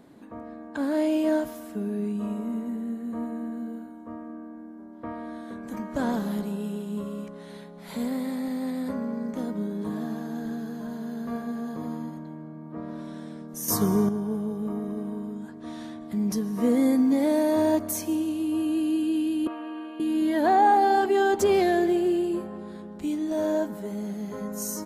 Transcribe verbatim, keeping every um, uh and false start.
I offer you the body and the blood, soul and divinity of your dearly beloved Son.